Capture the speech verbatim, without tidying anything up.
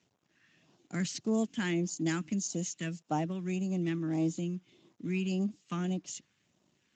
Our school times now consist of Bible reading and memorizing, reading, phonics,